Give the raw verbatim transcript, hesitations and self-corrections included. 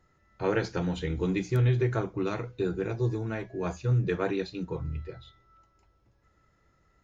Ahora estamos en condiciones de calcular el grado de una ecuación de varias incógnitas.